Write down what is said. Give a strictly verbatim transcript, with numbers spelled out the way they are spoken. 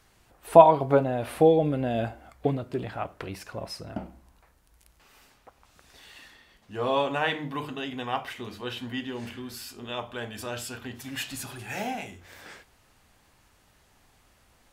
Farben, Formen und natürlich auch Preisklassen. Ja, nein, wir brauchen noch irgendeinen Abschluss. Weißt du, ein Video am Schluss und eine Abblende. Das heißt, so ein bisschen lustig, so ein bisschen, hey!